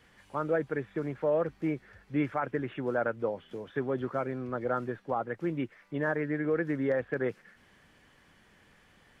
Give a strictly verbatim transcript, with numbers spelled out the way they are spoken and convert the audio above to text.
quando hai pressioni forti devi fartele scivolare addosso se vuoi giocare in una grande squadra, quindi in area di rigore devi essere